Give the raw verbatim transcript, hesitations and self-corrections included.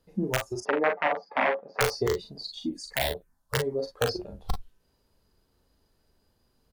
He was the Singapore Scout Association's chief scout when he was president.